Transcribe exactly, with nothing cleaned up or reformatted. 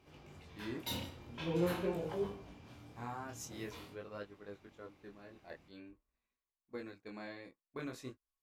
¿Sí? No, no tengo. Ah, sí, eso es verdad. Yo habría escuchado el tema del hacking. Bueno, el tema de... Bueno, sí.